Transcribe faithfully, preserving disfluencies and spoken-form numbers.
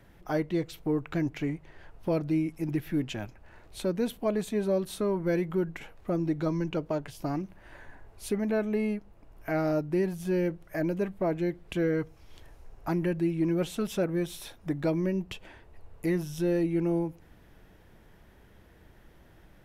I T export country for the in the future. So this policy is also very good from the government of Pakistan. Similarly, uh, there is a, another project uh, under the universal service. The government is uh, you know